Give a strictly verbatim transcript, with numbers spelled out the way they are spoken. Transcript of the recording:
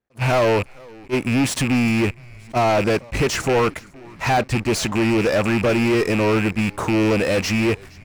how it used to be uh, that Pitchfork had to disagree with everybody in order to be cool and edgy,